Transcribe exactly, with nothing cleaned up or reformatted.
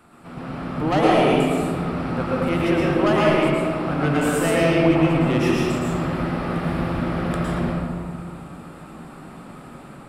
Blades, the pitch of blades under the same wind conditions.